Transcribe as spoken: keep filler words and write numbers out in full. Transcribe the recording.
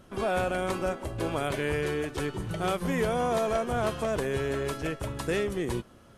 Varanda, uma rede, a viola na parede, tem me